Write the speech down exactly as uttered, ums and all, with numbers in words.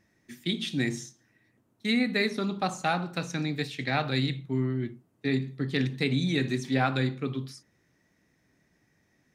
fitness, que desde o ano passado está sendo investigado aí por, porque ele teria desviado aí produtos